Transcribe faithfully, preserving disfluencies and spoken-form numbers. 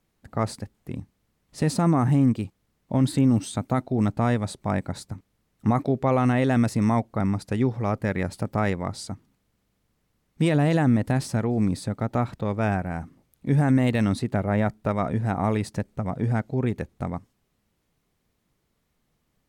kastettiin. Se sama henki on sinussa takuuna taivaspaikasta, makupalana elämäsi maukkaimmasta juhlaateriasta taivaassa. Vielä elämme tässä ruumiissa, joka tahtoo väärää. Yhä meidän on sitä rajattava, yhä alistettava, yhä kuritettava.